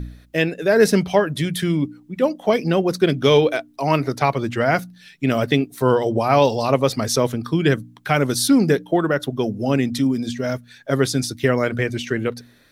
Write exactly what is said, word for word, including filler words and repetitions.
And that is in part due to we don't quite know what's going to go on at the top of the draft. You know, I think for a while, a lot of us, myself included, have kind of assumed that quarterbacks will go one and two in this draft ever since the Carolina Panthers traded up to